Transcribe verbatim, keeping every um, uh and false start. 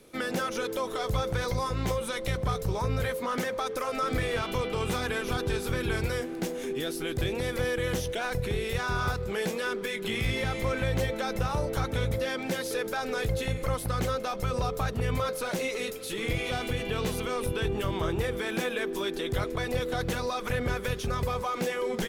Меня житуха Вавилон, музыке поклон, рифмами, патронами я буду заряжать извилины. Если ты не веришь, как и я, от меня беги. Я более не гадал, как и где мне себя найти. Просто надо было подниматься и идти. Я видел звезды днем, они велели плыть. И как бы не хотела время вечного во мне убить.